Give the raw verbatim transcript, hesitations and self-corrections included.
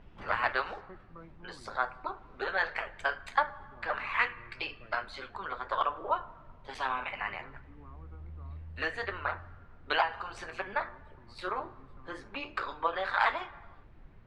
واحد مو للصغاطة بملكة تطب كم حقي أمثلكم لغة تقربوا تسامع معنا نعنا لذا دما بلعتكم سنفرنا سرو هزبي قبل يخالي